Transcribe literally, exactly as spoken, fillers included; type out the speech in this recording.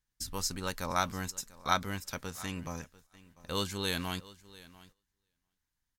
It's supposed to be like a labyrinth, labyrinth type of thing, but it was really annoying.